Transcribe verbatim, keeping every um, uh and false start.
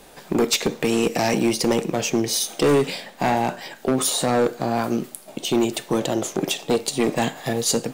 which could be uh, used to make mushroom stew. Uh, also, um, you need wood, unfortunately, to do that, uh, so the